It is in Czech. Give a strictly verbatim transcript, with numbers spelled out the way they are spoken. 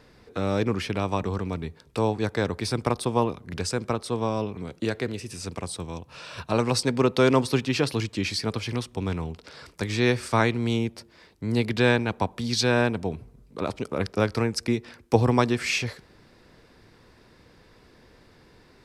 jednoduše dává dohromady to, v jaké roky jsem pracoval, kde jsem pracoval, i jaké měsíce jsem pracoval. Ale vlastně bude to jenom složitější a složitější si na to všechno vzpomenout. Takže je fajn mít někde na papíře nebo elektronicky pohromadě všech